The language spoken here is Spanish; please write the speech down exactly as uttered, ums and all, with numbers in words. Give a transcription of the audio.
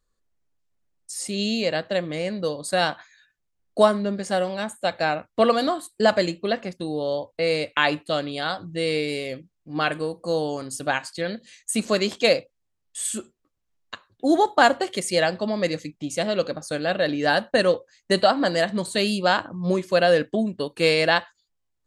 Sí, era tremendo. O sea, cuando empezaron a sacar, por lo menos la película que estuvo eh, I, Tonya de Margot con Sebastian, sí fue disque. su- Hubo partes que sí eran como medio ficticias de lo que pasó en la realidad, pero de todas maneras no se iba muy fuera del punto, que era